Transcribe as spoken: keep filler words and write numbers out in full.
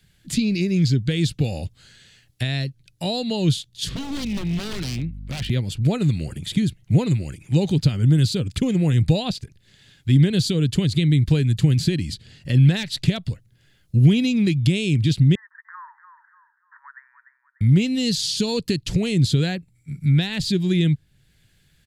fifteen innings of baseball at almost two in the morning, actually almost one in the morning, excuse me, one in the morning, local time in Minnesota, two in the morning in Boston. The Minnesota Twins game being played in the Twin Cities. And Max Kepler winning the game just minutes ago for the Minnesota Twins. So that massively important.